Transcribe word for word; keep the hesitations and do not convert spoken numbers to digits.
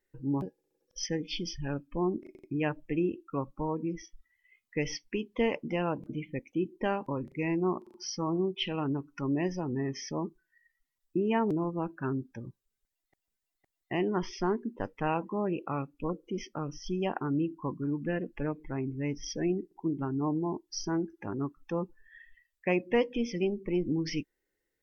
Serĉis helpon, ja pli klopodis, ke spite de la difektita orgeno sonu ĉe la noktomeza meso iam nova kanto. En la sankta tago li alportis al sia amiko Gruber proprajn versojn kun la nomo Sankta Nokto kaj petis lin pri muziko.